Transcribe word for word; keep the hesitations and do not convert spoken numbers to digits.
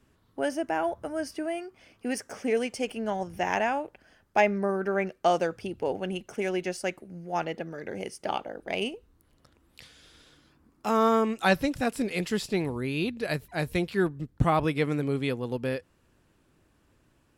was about and was doing. He was clearly taking all that out by murdering other people when he clearly just, like, wanted to murder his daughter, right? Um, I think that's an interesting read. I, I think you're probably giving the movie a little bit